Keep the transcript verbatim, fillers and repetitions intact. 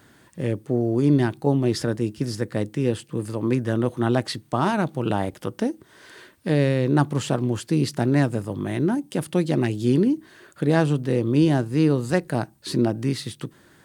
που είναι ακόμα η στρατηγική της δεκαετίας του εβδομήντα, ενώ έχουν αλλάξει πάρα πολλά έκτοτε, να προσαρμοστεί στα νέα δεδομένα, και αυτό για να γίνει χρειάζονται μία, δύο, δέκα συναντήσεις του